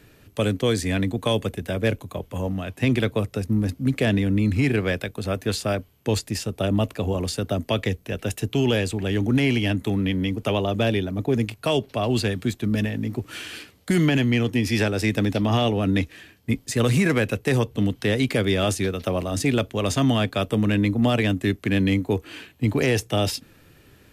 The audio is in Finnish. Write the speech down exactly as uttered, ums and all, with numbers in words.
paljon toisiaan, niin kuin kaupat ja tämä verkkokauppahomma. Että henkilökohtaisesti mun mielestä mikään ei ole niin hirveätä, kun sä oot jossain postissa tai matkahuollossa jotain pakettia, tai sitten se tulee sulle jonkun neljän tunnin niin kuin tavallaan välillä. Mä kuitenkin kauppaa usein pystyn menemään niin kuin kymmenen minuutin sisällä siitä, mitä mä haluan, niin, niin siellä on hirveätä tehottomuutta ja ikäviä asioita tavallaan sillä puolella. Samaan aikaan tommoinen niin kuin Marian tyyppinen niin kuin, niin kuin ees taas